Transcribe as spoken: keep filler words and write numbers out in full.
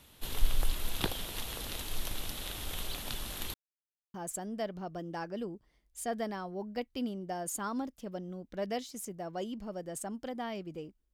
ಆ ಸಂದರ್ಭ ಬಂದಾಗಲೂ ಸದನ ಒಗ್ಗಟ್ಟಿನಿಂದ ಸಾಮರ್ಥ್ಯವನ್ನು ಪ್ರದರ್ಶಿಸಿದ ವೈಭವದ ಸಂಪ್ರದಾಯವಿದೆ.